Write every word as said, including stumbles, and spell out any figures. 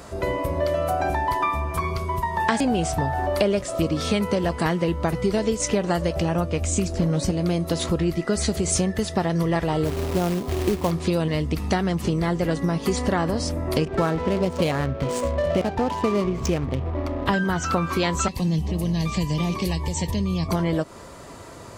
Asimismo, el exdirigente local del partido de izquierda declaró que existen los elementos jurídicos suficientes para anular la elección, y confió en el dictamen final de los magistrados, el cual prevé que antes del catorce de diciembre. Hay más confianza con el Tribunal Federal que la que se tenía con el